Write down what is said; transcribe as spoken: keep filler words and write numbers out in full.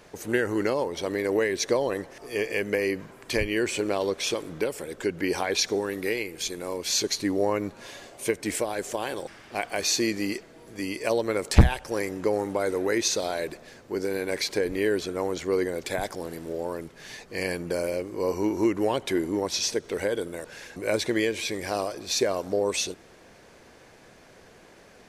From here, who knows? I mean, the way it's going, it, it may ten years from now look something different. It could be high-scoring games, you know, sixty-one fifty-five final. I, I see the the element of tackling going by the wayside within the next ten years, and no one's really going to tackle anymore. And and uh, well, who who'd want to? Who wants to stick their head in there? That's going to be interesting how to see how it morphs.